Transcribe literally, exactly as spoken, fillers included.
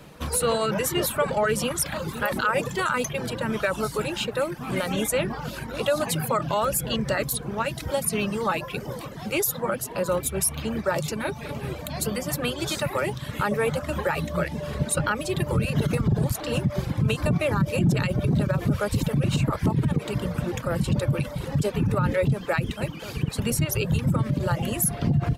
So this is from origins. আর আরেকটা eye cream যেটা আমি ব্যবহার করি সেটাও লানিজের, এটাও হচ্ছে for all skin types, white plus renew eye cream. This works as also skin ব্রাইটেনার। So this is mainly যেটা করে আন্ডার আইটাকে ব্রাইট করে। সো আমি যেটা করি এটাকে মোস্টলি মেকআপের আগে যে আই ক্রিমটা ব্যবহার করার চেষ্টা করি তখন আমি এটাকে ইনক্লুড করার চেষ্টা করি যাতে একটু আন্ডার আইটা ব্রাইট হয়। So this is again from লানিজ।